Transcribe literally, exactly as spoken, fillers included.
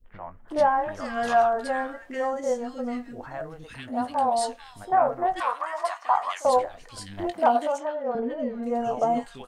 对啊，就整个的跟 P U A 的互动体验，然后那我觉得小说它享受，就是享受它那种邻里之间的关系。